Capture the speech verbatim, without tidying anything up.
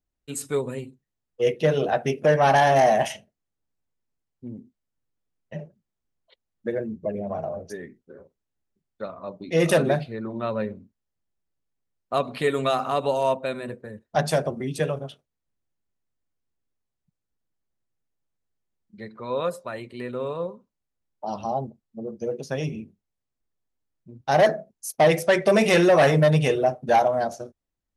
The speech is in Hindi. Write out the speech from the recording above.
इस पे हो भाई। एक किल अतीक को ही मारा है। हम्म, लेकिन बढ़िया मारा हुआ। देखते हो क्या अभी ए चल अभी रहा है। खेलूंगा भाई। अब खेलूंगा, अब ऑफ है मेरे पे। अच्छा तो बी चलो फिर। गेको स्पाइक ले लो। हाँ हाँ, मतलब दे तो सही। अरे स्पाइक स्पाइक तुम ही खेल लो भाई, मैं नहीं खेल रहा, जा रहा हूँ यहाँ से।